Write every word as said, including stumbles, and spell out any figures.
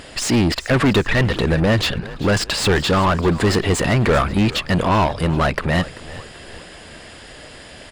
seized every dependent in the mansion, lest Sir John would visit his anger on each and all in like manner.